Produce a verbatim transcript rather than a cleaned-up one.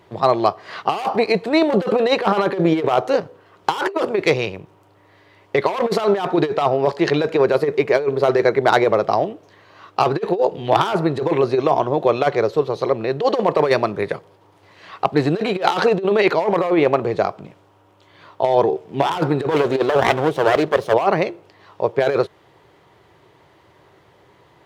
सुभान अल्लाह, आपने इतनी मुद्दत में नहीं कहा ना कभी ये बात, आखिरी वक्त में कहे हैं। एक और मिसाल मैं आपको देता हूँ, वक्त की किल्लत की वजह से एक और मिसाल देकर के मैं आगे बढ़ता हूँ। अब देखो, मुआज़ बिन जबल रज़ियल्लाहु अन्हु को अल्लाह के रसूल सल्लल्लाहु अलैहि वसल्लम ने दो दो मरतबा यमन भेजा। अपनी ज़िंदगी के आखिरी दिनों में एक और मरतबा यमन भेजा आपने। और मुआज़ बिन जबल रज़ियल्लाहु अन्हु सवारी पर सवार हैं और प्यारे